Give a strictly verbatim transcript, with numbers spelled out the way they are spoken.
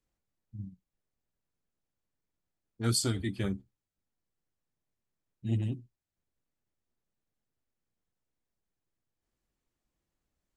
Eu sei o que que é. Uhum.